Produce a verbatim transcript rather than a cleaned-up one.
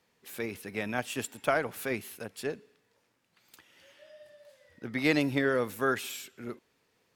Faith, again, that's just the title, faith, that's it. The beginning here of verse